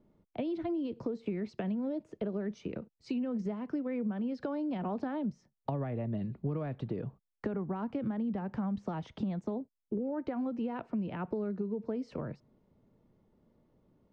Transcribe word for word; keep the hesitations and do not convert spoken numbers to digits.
Anytime you get close to your spending limits, it alerts you, so you know exactly where your money is going at all times. All right, I'm in. What do I have to do? Go to rocketmoney.com slash cancel or download the app from the Apple or Google Play stores.